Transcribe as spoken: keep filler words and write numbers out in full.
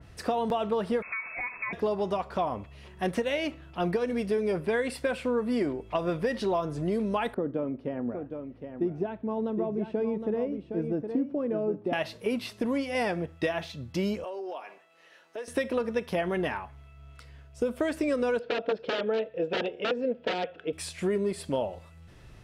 It's Colin Bodbill here from global dot com, and today I'm going to be doing a very special review of Avigilon's new microdome camera. camera. The exact model number I'll be showing you today is the two point oh H three M D zero one. Let's take a look at the camera now. So the first thing you'll notice about this camera is that it is in fact extremely small.